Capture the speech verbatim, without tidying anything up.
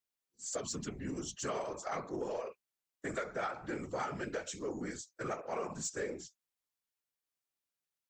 substance abuse, drugs, alcohol, things like that, the environment that you were with, and like all of these things.